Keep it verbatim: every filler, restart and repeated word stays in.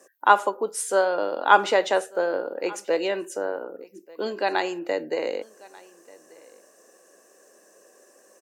a făcut să am și această experiență încă înainte de